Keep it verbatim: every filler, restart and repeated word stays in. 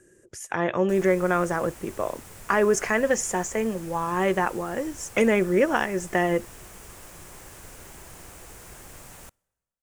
I only drink when I was out with people. I was kind of assessing why that was, and I realized that